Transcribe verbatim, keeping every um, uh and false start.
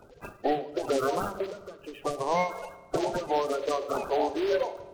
بهبود رونق کشورها، امور واردات و تولید